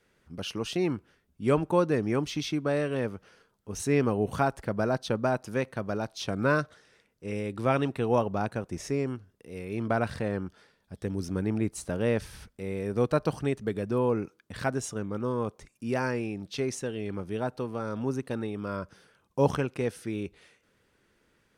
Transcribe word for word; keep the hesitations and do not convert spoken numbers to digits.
בשלושים, יום קודם, יום שישי בערב, עושים ארוחת קבלת שבת וקבלת שנה. כבר נמכרו ארבעה כרטיסים. אם בא לכם, אתם מוזמנים להצטרף. זו אותה תוכנית בגדול, אחת עשרה מנות, יין, צ'ייסרים, אווירה טובה, מוזיקה נעימה, אוכל כיפי.